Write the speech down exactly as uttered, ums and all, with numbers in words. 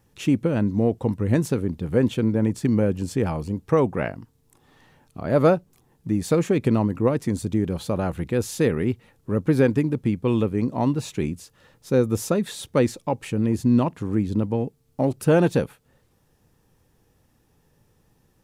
cheaper and more comprehensive intervention than its emergency housing program. However, the Socio-Economic Rights Institute of South Africa, SERI, representing the people living on the streets, says the safe space option is not a reasonable alternative.